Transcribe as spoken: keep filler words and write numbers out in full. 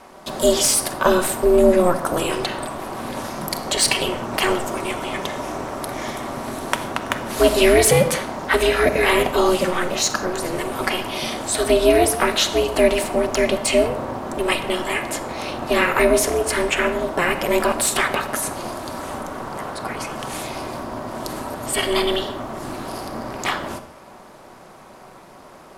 east of New York land. Just kidding, California land. What year is it? Have you hurt your head? Oh, you don't have your screws in them. Okay, so the year is actually thirty-four thirty-two. You might know that. Yeah, I recently time traveled back and I got Starbucks. That was crazy. Is that an enemy?